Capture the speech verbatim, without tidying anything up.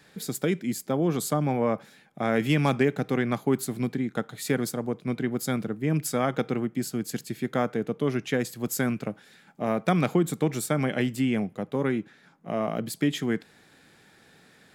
состоит из того же самого ви эм эй ди, который находится внутри, как сервис работает внутри vCenter, ви эм си эй, который выписывает сертификаты, это тоже часть vCenter. Там находится тот же самый ай ди эм, который обеспечивает